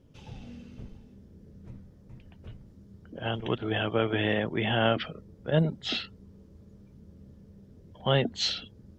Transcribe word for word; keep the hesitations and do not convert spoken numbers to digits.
And what do we have over here? We have vent, lights,